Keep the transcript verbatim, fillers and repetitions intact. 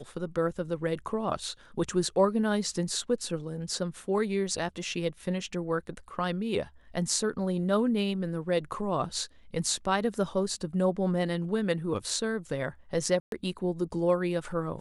for the birth of the Red Cross, which was organized in Switzerland some four years after she had finished her work at the Crimea, and certainly no name in the Red Cross, in spite of the host of noblemen and women who have served there, has ever equaled the glory of her own.